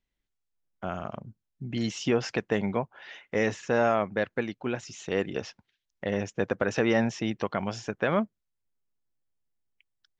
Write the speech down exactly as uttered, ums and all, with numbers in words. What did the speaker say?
ah, vicios que tengo es ah, ver películas y series. Este, ¿te parece bien si tocamos ese tema?